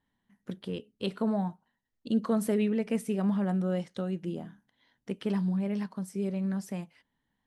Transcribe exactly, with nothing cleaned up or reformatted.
porque es como inconcebible que sigamos hablando de esto hoy día, de que las mujeres las consideren, no sé,